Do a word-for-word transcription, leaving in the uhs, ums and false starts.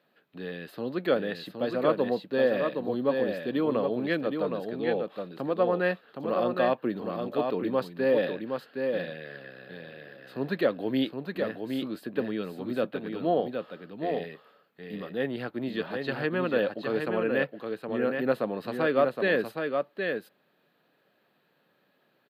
でその時はね失敗したなと思ってゴミ箱に捨てるような音源だったんですけど、たまたまねこのアンカーアプリの方に残っておりまして、その時はゴミその時はゴミすぐ捨ててもいいようなゴミだったけども、今ねにひゃくにじゅうはちはいめまでおかげさまでね皆様の支えがあって